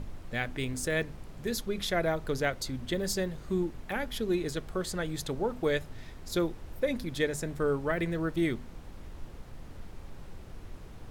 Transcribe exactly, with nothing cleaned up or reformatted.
That being said, this week's shout out goes out to Jennison, who actually is a person I used to work with, so thank you, Jennison, for writing the review.